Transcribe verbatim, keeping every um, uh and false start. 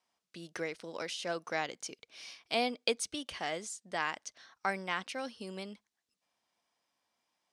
be grateful or show gratitude. And it's because that our natural human